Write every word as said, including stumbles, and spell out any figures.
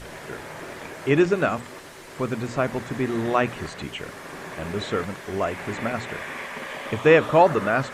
It is enough for the disciple to be like his teacher, and the servant like his master. If they have called the master